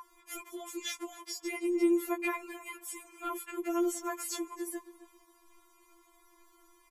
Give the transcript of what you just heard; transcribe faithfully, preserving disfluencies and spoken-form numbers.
Der Profisport, der in den vergangenen Jahrzehnten auf globales Wachstum gesetzt